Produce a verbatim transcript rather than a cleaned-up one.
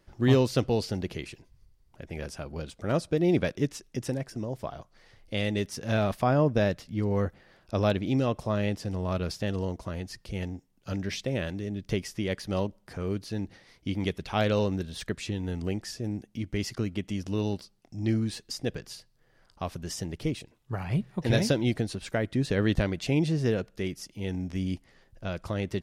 Real simple syndication. I think that's how it was pronounced. But in any event, it's it's an X M L file. And it's a file that your a lot of email clients and a lot of standalone clients can understand. And it takes the X M L codes, and you can get the title and the description and links, and you basically get these little news snippets off of the syndication. Right. Okay. And that's something you can subscribe to. So every time it changes, it updates in the uh, client to